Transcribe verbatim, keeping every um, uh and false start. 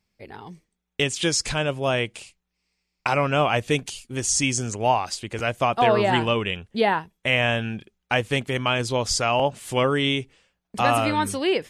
right now. It's just kind of like, I don't know. I think this season's lost because I thought they oh, were yeah. reloading. Yeah. And I think they might as well sell Fleury. Depends um, if he wants to leave.